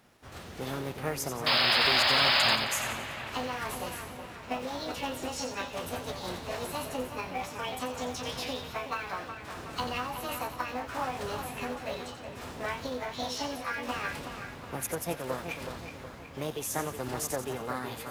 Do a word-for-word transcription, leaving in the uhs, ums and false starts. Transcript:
The only personal items are these dog tags. Analysis. Remaining transmission records indicate the resistance members were attempting to retreat from battle. Analysis of final coordinates complete. Marking locations on map. Let's go take a look. Maybe some of them will still be alive.